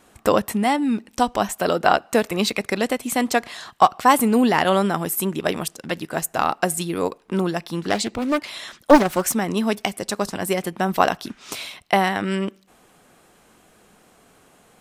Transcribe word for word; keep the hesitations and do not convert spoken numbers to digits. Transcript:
nem tapasztalod a történéseket körülötted, hiszen csak a kvázi nulláról, onnan, hogy szingli vagy, most vegyük azt a, a zero, nulla kiindulási pontnak, oda fogsz menni, hogy egyszer csak ott van az életedben valaki. Um,